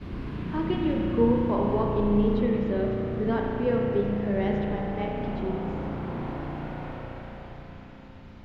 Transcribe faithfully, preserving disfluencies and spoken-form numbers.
How can you go for a walk in nature reserve without fear of being harassed by pack pigeons?